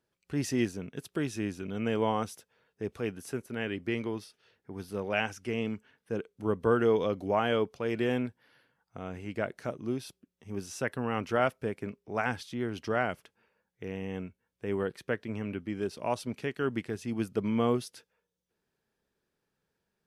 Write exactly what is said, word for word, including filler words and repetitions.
preseason. It's preseason, and they lost. They played the Cincinnati Bengals. It was the last game that Roberto Aguayo played in. Uh, he got cut loose. He was a second-round draft pick in last year's draft, and they were expecting him to be this awesome kicker because he was the most